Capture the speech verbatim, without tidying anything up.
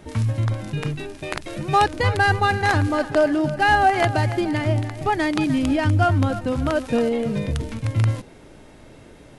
Motema mwana moto luka oye batina e pona nini yango moto moto e